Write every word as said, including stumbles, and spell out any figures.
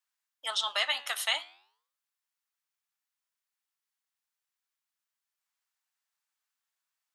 Eles não bebem café?